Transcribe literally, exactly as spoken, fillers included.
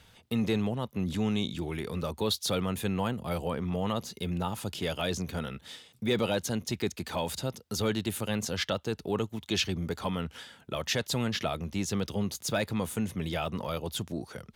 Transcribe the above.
In den Monaten Juni, Juli und August soll man für neun Euro im Monat im Nahverkehr reisen können. Wer bereits ein Ticket gekauft hat, soll die Differenz erstattet oder gutgeschrieben bekommen. Laut Schätzungen schlagen diese mit rund zwei Komma fünf Milliarden Euro zu Buche.